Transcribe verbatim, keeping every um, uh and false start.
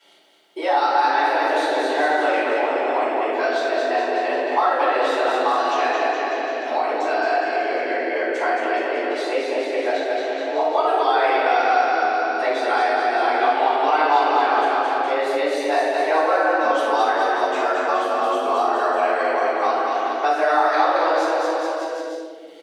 Yeah, I think this is a terribly important point because as, as, as part of it is an apologetic point. Uh, you're, you're trying to make these statements because one of my uh, things that I that I don't want what I want about is is that you know we're in a postmodern culture, post postmodern or whatever you want to call it, but there are elements